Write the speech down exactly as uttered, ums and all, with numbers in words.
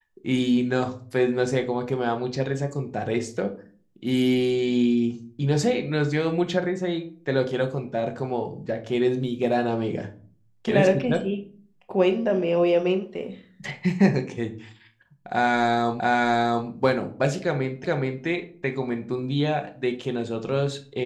Y no, pues no sé, como que me da mucha risa contar esto. Y, y no sé, nos dio mucha risa y te lo quiero contar como ya que eres mi gran amiga. ¿Quieres Claro que escuchar? sí. Cuéntame, obviamente. Ok. Am, bueno, básicamente, básicamente te comenté un día de que nosotros